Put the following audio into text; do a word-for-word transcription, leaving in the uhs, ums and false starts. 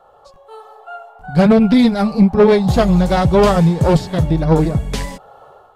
Ganon din ang impluwensyang nagagawa ni Oscar De La Hoya.